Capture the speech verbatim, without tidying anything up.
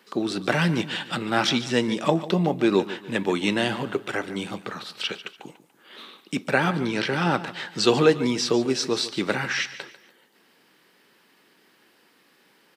jakou zbraň a nařízení automobilu nebo jiného dopravního prostředku. I právní řád zohlední souvislosti vražd